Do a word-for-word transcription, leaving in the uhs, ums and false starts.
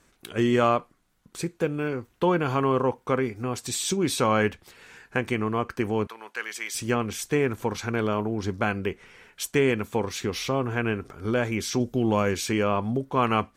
Ja sitten toinen Hanoi-rokkari, Nasty Suicide, hänkin on aktivoitunut, eli siis Jan Stenfors, hänellä on uusi bändi Stenfors, jossa on hänen lähisukulaisiaan mukana.